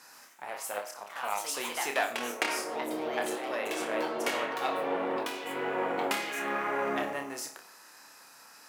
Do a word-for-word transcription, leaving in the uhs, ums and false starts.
I have setups called cut off, so you see that moves as it plays, right? It's going up. And then this